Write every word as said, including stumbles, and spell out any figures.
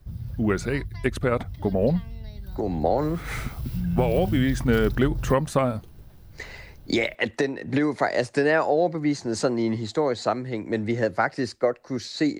U S A-ekspert. Godmorgen. Godmorgen. Hvor overbevisende blev Trumps sejr? Ja, den blev altså den er overbevisende sådan i en historisk sammenhæng, men vi havde faktisk godt kunne se